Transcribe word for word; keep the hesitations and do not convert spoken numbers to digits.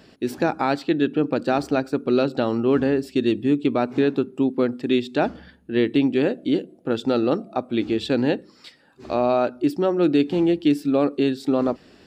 इसका आज के डेट में पचास लाख से प्लस डाउनलोड है। इसकी रिव्यू की बात करें तो two point three star rating जो है ये पर्सनल लोन एप्लीकेशन है। और इसमें हम लोग देखेंगे कि इस लोन इस लोन